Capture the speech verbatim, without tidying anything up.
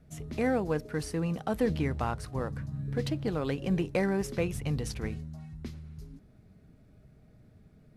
Aero was pursuing other gearbox work, particularly in the aerospace industry.